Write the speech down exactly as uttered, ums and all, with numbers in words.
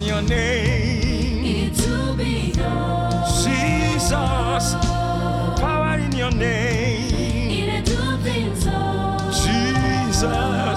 Your name, it will be done. Jesus, power in your name, it will be done. Jesus.